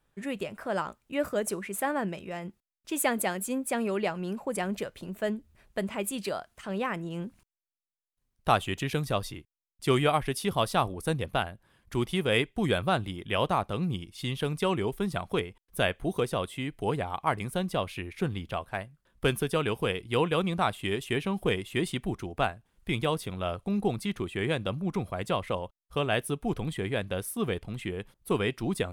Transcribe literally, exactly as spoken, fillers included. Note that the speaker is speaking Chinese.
瑞典克朗，约合九十三万美元。这项奖金将由两名获奖者平分。本台记者唐亚宁。大学之声消息，九月二十七号下午三点半，主题为不远万里，辽大等你新生交流分享会在蒲河校区博雅二零三教室顺利召开。本次交流会由辽宁大学学生会学习部主办，并邀请了公共基础学院的穆仲怀教授和来自不同学院的四位同学作为主讲